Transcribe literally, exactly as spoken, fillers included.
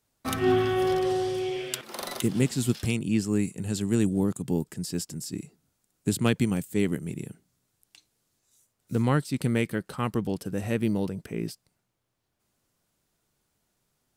It mixes with paint easily and has a really workable consistency. This might be my favorite medium. The marks you can make are comparable to the heavy molding paste.